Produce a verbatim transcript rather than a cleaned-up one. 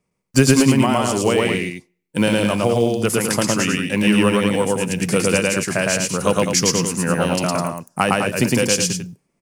this, this many miles away and then in a whole different country and you're running an orphanage because that's your passion for helping children from your hometown. I, I think that should